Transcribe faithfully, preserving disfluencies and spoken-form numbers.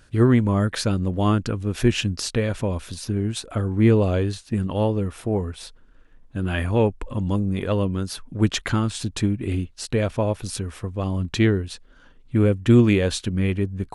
Your remarks on the want of efficient staff officers are realized in all their force, and I hope among the elements which constitute a staff officer for volunteers, you have duly estimated the